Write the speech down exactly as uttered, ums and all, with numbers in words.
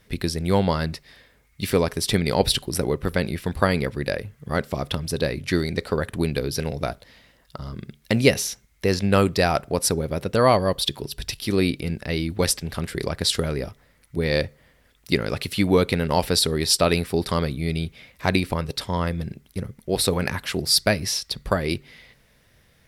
because in your mind, you feel like there's too many obstacles that would prevent you from praying every day, right? Five times a day during the correct windows and all that. Um, and yes, there's no doubt whatsoever that there are obstacles, particularly in a Western country like Australia, where, you know, like if you work in an office or you're studying full-time at uni, how do you find the time and, you know, also an actual space to pray?